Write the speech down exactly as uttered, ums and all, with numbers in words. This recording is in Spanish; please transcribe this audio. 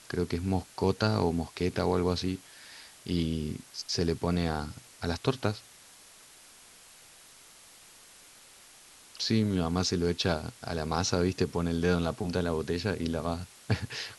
creo que es moscota o mosqueta o algo así, y se le pone a, a las tortas. Sí, mi mamá se lo echa a la masa, ¿viste? Pone el dedo en la punta de la botella y la va